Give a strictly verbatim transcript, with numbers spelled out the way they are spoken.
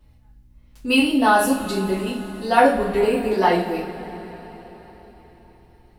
ਮੇਰੀ ਨਾਜ਼ੁਕ ਜਿੰਦੜੀ ਲੜ ਬੁਢੜੇ ਦੇ ਲਾਈ ਵੇ।